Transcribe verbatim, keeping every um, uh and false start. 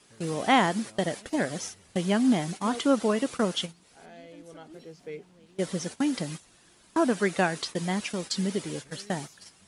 He will add that at Paris, a young man ought to avoid approaching I will not participate. of his acquaintance out of regard to the natural timidity of her sex.